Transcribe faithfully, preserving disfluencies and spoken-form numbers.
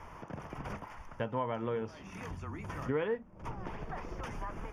Don't worry about lawyers. You ready?